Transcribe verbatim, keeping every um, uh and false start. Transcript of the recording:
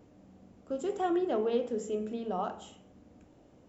could you tell me the way to Simply Lodge